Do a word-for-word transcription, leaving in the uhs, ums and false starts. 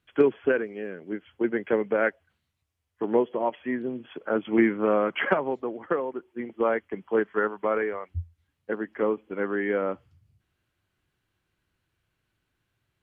still setting in. We've we've been coming back for most off seasons as we've uh, traveled the world. It seems like, and played for everybody on every coast and every uh,